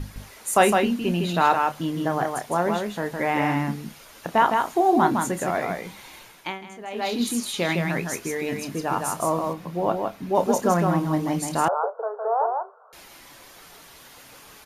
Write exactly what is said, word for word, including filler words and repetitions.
Sophie finished up in the Let's Flourish program about four months ago. And today she's sharing her experience with us of what, what was going on when they started.